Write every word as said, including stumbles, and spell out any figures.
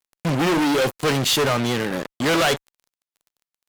weary of putting shit on the internet. You're like,